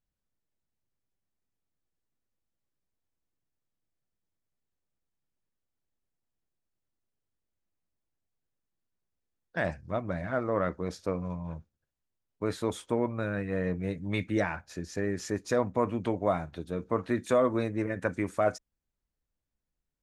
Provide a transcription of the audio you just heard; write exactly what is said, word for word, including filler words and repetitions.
Eh, vabbè, allora questo, questo stone eh, mi, mi piace, se, se c'è un po' tutto quanto, cioè il porticciolo quindi diventa più facile.